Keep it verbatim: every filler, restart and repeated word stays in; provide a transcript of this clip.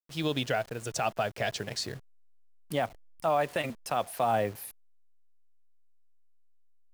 he will be drafted as a top five catcher next year. Yeah. Oh, I think top five